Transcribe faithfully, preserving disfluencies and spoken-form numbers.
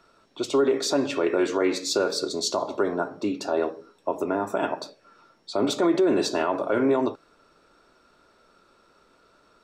just to really accentuate those raised surfaces and start to bring that detail of the mouth out. So I'm just going to be doing this now, but only on the